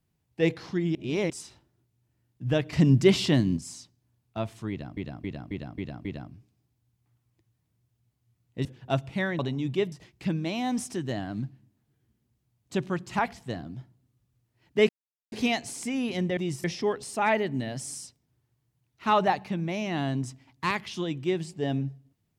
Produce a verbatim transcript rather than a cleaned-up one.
They create the conditions of freedom. Freedom, freedom, freedom, freedom, freedom. Of parents, and you give commands to them to protect them. They can't see in their, these, their short-sightedness how that command actually gives them